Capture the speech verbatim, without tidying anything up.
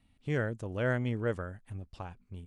Here, the Laramie River and the Platte meet.